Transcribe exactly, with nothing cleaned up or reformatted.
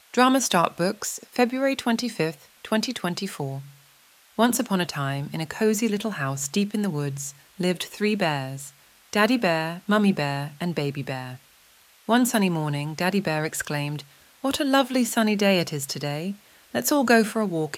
Drama Start Books, February twenty-fifth, twenty twenty-four. Once upon a time, in a cozy little house deep in the woods, lived three bears, Daddy Bear, Mummy Bear, and Baby Bear. One sunny morning, Daddy Bear exclaimed, "What a lovely sunny day it is today. Let's all go for a walk